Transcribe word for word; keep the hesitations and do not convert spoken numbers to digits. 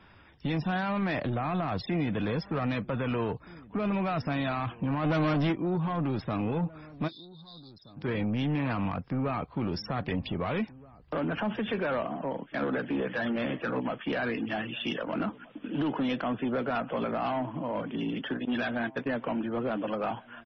ရင်ဆိုင်ရမယ့်အလားအလာရှိနေတယ်လဲဆိုတာနဲ့ပတ်သက်လို့ကုလသမဂ္ဂဆိုင်ရာမြန်မာသံအမတ်ကြီးဦးဟောက်ဒိုဆွမ်းကိုမတွေ့မီးမြန်းရမှာသူကအခုလိုစတင်ဖြစ်ပါတယ်၂၀၁၈ကတော့ဟိုကျွန်တော်တို့လည်းသိတဲ့အတိုင်းပဲကျွန်တော်တို့မှဖိအားတွေအများကြီးရှိတယ်ပေါ့နော်လူခွင့်ရေးကောင်စီဘက်ကတော့၎င်းဟိုဒီထူးထူးညီလာခံတတိယကော်မတီဘက်ကတော့၎င်း